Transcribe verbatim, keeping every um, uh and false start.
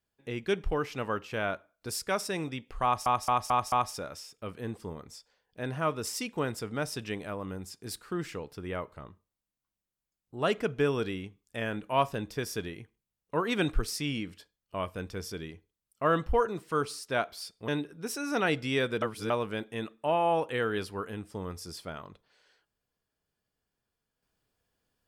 a good portion of our chat discussing the process of influence and how the sequence of messaging elements is crucial to the outcome. Likability and authenticity, or even perceived authenticity, are important first steps, and this is an idea that is relevant in all areas where influence is found.